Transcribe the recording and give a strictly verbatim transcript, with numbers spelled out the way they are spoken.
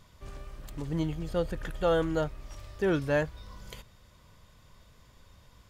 Bo niechcący kliknąłem na tyldę.